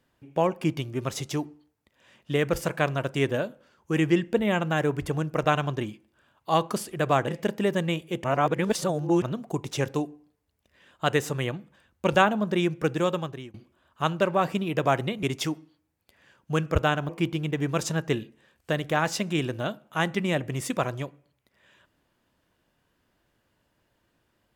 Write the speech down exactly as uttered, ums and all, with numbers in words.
Paul Keating വിമർശിച്ചു. Labour സർക്കാർ നടത്തിയത് ഒരു വിൽപ്പനയാണെന്നാരോപിച്ച മുൻ പ്രധാനമന്ത്രി ആക്വസ് ഇടപാട് ചരിത്രത്തിലെ തന്നെ ഏറ്റവും കൂട്ടിച്ചേർത്തു. അതേസമയം പ്രധാനമന്ത്രിയും പ്രതിരോധ മന്ത്രിയും അന്തർവാഹിനി ഇടപാടിനെ ഞെരിച്ചു. മുൻ പ്രധാനമന്ത്രി കീറ്റിംഗിന്റെ വിമർശനത്തിൽ തനിക്ക് ആശങ്കയില്ലെന്ന് ആന്റണി അൽബനീസി പറഞ്ഞു.